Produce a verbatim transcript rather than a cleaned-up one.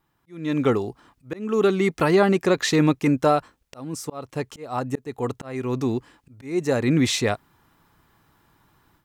ಯೂನಿಯನ್ಗಳು ಬೆಂಗ್ಳೂರಲ್ಲಿ ಪ್ರಯಾಣಿಕ್ರ ಕ್ಷೇಮಕ್ಕಿಂತ ತಮ್ ಸ್ವಾರ್ಥಕ್ಕೆ ಆದ್ಯತೆ ಕೊಡ್ತಾ ಇರೋದು ಬೇಜಾರಿನ್ ವಿಷ್ಯ.